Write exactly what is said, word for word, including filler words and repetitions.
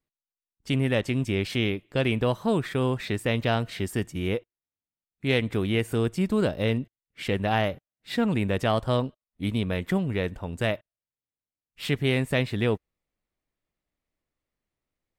今天的经节是哥林多后书十三章十四节。愿主耶稣基督的恩、神的爱、圣灵的交通与你们众人同在。诗篇三十六